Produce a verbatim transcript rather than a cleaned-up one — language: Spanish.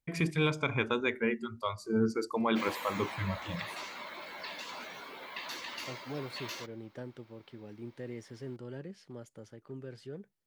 existen las tarjetas de crédito, entonces es como el respaldo que uno tiene. Ah, bueno, sí, pero ni tanto, porque igual de intereses en dólares más tasa de conversión.